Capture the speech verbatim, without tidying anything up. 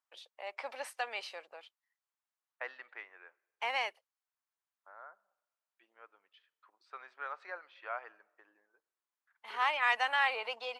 Ee, Kıbrıs'ta meşhurdur. Hellim peyniri. Evet. Ha? Bilmiyordum hiç. Kıbrıs'tan İzmir'e nasıl gelmiş ya hellim peyniri? Her yerden her yere geliyor